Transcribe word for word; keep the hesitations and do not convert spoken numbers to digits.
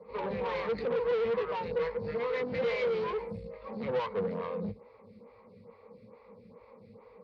Walk around.